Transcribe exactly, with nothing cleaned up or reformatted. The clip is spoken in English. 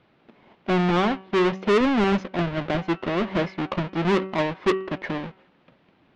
And now he was tailing us on a bicycle as we continued our foot patrol.